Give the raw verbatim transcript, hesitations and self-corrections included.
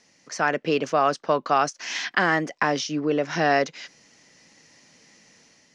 Side of Paedophiles podcast. And as you will have heard,